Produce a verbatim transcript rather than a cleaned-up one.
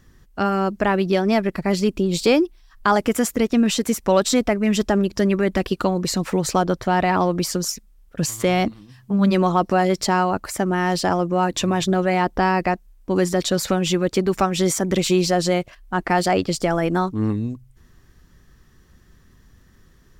uh, pravidelne, napríklad každý týždeň, ale keď sa stretneme všetci spoločne, tak viem, že tam nikto nebude taký, komu by som flusla do tváre, alebo by som proste mu nemohla povedať, že čau, ako sa máš, alebo čo máš nové a tak a povedz dačo o svojom živote. Dúfam, že sa držíš a že makáš a ideš ďalej, no. Mm-hmm.